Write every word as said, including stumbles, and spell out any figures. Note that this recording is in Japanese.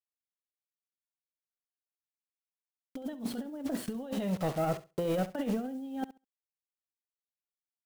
そう、でもそれもやっぱりすごい変化があって、やっぱり料理人や